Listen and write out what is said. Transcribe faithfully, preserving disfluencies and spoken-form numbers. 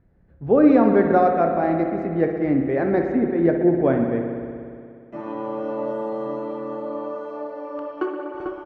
वही हम विड्रॉ कर पाएंगे किसी भी एक्सचेंज पे, एम एक्स सी पे या KuCoin पे।